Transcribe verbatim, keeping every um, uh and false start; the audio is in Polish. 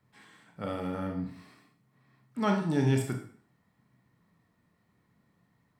No nie, niestety.